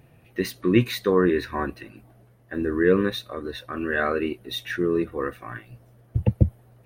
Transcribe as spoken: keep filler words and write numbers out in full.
This bleak story is haunting, and the realness of this unreality is truly horrifying.